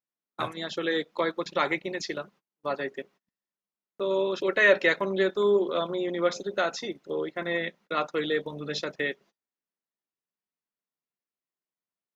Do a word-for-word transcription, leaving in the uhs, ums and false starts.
আমি আচ্ছা। আসলে কয়েক বছর আগে কিনেছিলাম বাজাইতে। তো ওটাই আর কি, এখন যেহেতু আমি ইউনিভার্সিটিতে আছি তো ওইখানে রাত হইলে বন্ধুদের সাথে